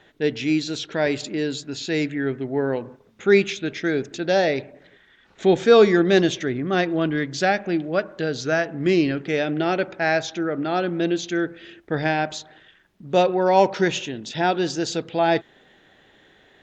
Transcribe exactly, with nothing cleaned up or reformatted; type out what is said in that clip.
that Jesus Christ is the Savior of the world. Preach the truth today. Fulfill your ministry. You might wonder exactly what does that mean? Okay, I'm not a pastor, I'm not a minister, perhaps, but we're all Christians. How does this apply?